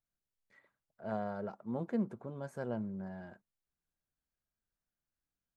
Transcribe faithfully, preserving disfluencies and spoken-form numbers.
آه لا، ممكن تكون مثلا